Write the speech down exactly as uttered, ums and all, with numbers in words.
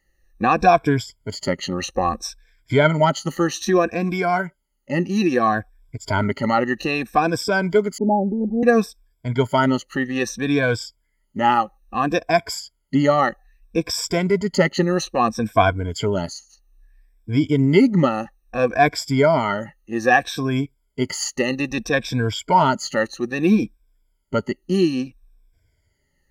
Not doctors, but detection response. If you haven't watched the first two on N D R and E D R, it's time to come out of your cave, find the sun, go get some burritos, and go find those previous videos. Now, on to X D R, extended detection and response in five minutes or less. The enigma of X D R is actually extended detection and response starts with an E, but the E